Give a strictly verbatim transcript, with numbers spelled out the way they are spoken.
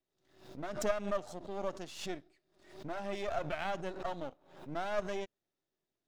من تأمل خطورة الشرك، ما هي أبعاد الأمر، ماذا